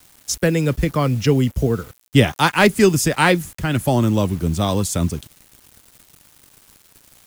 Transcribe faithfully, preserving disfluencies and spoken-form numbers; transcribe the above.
spending a pick on Joey Porter. Yeah, I, I feel the same. I've kind of fallen in love with Gonzalez. Sounds like